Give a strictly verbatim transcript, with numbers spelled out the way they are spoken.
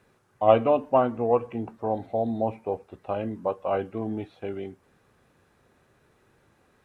I don't mind working from home most of the time, but I do miss having